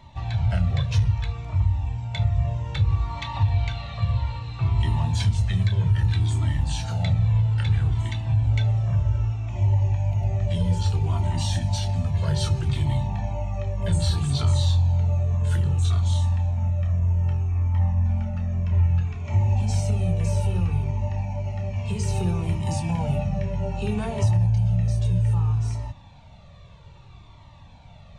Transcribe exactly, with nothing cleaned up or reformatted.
and watching. He wants his people and his land strong and healthy. He is the one who sits in the place of beginning and sees us, feels us. His seeing is feeling. His feeling is knowing. He knows when a digging is too fast.